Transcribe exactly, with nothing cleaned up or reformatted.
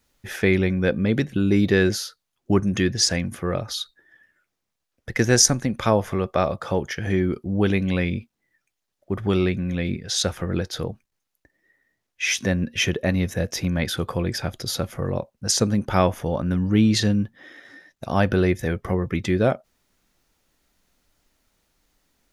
feeling that maybe the leaders wouldn't do the same for us. Because there's something powerful about a culture who willingly would willingly suffer a little, then should any of their teammates or colleagues have to suffer a lot. There's something powerful, and the reason that I believe they would probably do that